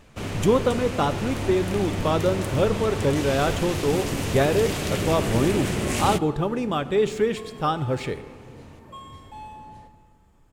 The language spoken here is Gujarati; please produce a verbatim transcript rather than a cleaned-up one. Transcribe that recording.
જો તમે તાત્વિક તેલનું ઉત્પાદન ઘર પર કરી રહ્યા છો તો ગેરેજ અથવા ભોંયરું આ ગોઠવણી માટે શ્રેષ્ઠ સ્થાન હશે.